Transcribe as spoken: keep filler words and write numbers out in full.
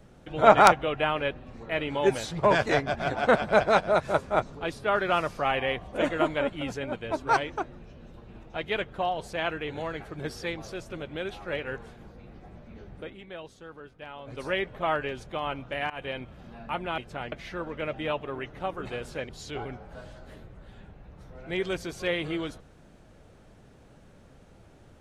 It could go down at any moment. It's smoking. I started on a Friday, figured I'm going to ease into this, right? I get a call Saturday morning from this same system administrator. The email server's down, the RAID card has gone bad, and I'm not sure we're going to be able to recover this any soon. Needless to say, he was